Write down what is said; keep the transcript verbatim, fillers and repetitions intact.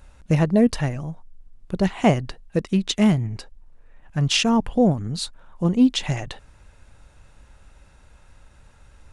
They had no tail, but a head at each end, and sharp horns on each head.